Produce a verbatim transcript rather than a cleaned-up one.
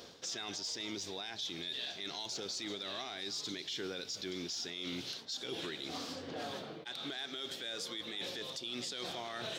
sounds the same as the last unit, and also see with our eyes to make sure that it's doing the same scope reading. At, at Moog Fest, we've made fifteen so far.